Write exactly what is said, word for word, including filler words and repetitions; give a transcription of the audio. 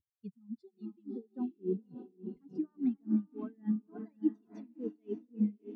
也从致命病毒中无力。他希望每个美国人都能一起庆祝这一天。